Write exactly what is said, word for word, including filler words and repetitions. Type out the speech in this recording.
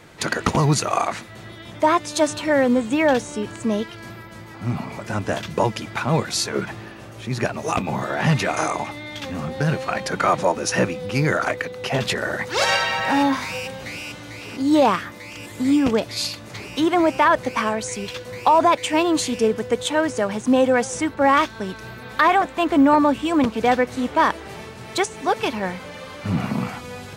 took her clothes off. That's just her in the Zero suit, Snake. Oh, without that bulky power suit, she's gotten a lot more agile. You know, I bet if I took off all this heavy gear, I could catch her. Uh, yeah, you wish. Even without the power suit, all that training she did with the Chozo has made her a super athlete. I don't think a normal human could ever keep up. Just look at her. Hmm.